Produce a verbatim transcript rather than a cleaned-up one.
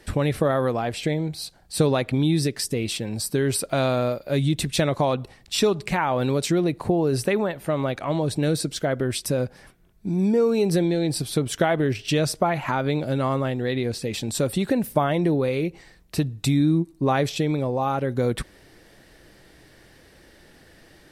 twenty-four hour live streams. So like music stations, there's a, a YouTube channel called Chilled Cow. And what's really cool is they went from like almost no subscribers to millions and millions of subscribers just by having an online radio station. So if you can find a way to do live streaming a lot or go to